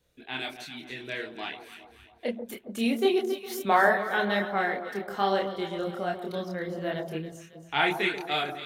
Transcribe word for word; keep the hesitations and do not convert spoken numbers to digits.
an N F T in their life. Uh, d do you think it's smart on their part to call it digital collectibles versus NFTs? I think, uh